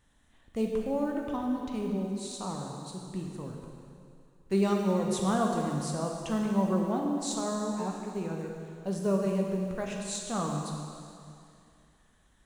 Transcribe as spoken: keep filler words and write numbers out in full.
They poured upon the table sorrows of Beethorpe. The young lord smiled to himself, turning over one sorrow after the other, as though they had been precious stones.